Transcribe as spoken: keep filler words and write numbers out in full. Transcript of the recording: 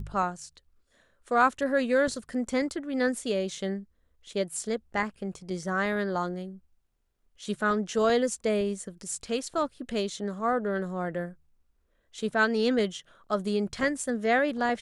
past, for after her years of contented renunciation, she had slipped back into desire and longing. She found joyless days of distasteful occupation harder and harder. She found the image of the intense and varied life